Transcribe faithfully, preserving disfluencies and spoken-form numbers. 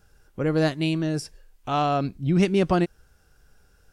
whatever that name is. Um, you hit me up on